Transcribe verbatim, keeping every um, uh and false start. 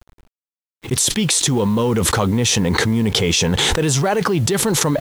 It speaks to a mode of cognition and communication that is radically different from